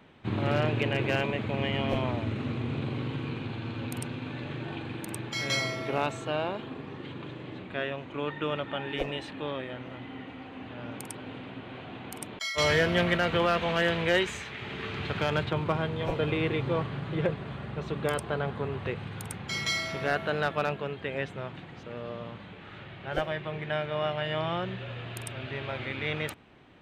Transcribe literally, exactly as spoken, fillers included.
ang ginagamit ko ngayon. Ayan, grasa, saka yung klodo na panlinis ko. Ayan. Ayan. So, ayan yung ginagawa ko ngayon, guys. Saka natsambahan yung daliri ko. Ayan, nasugatan ng konti. Sugatan lang ako ng konti, guys, no? So, wala ko ibang ginagawa ngayon, hindi maglilinis.